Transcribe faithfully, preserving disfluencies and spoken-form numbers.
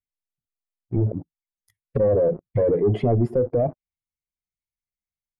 Hum, Pera, pera, eu tinha visto até.